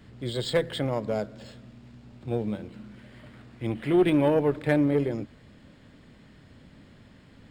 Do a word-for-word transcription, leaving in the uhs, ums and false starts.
is a section of that movement, including over ten million